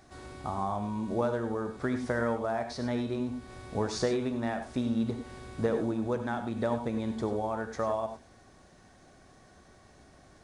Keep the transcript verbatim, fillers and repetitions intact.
Um, whether we're pre-farrow vaccinating, we're saving that feed that we would not be dumping into a water trough.